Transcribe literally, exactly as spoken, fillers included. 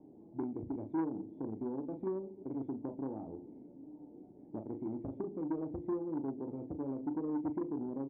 de investigación sometido a votación resultó aprobado. La presidencia suspendió la sesión en concordancia con el artículo veintisiete, número